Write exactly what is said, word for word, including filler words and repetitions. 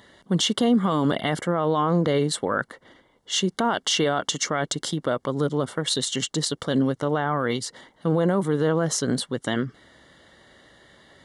When she came home after a long day's work, she thought she ought to try to keep up a little of her sister's discipline with the Lowrys and went over their lessons with them.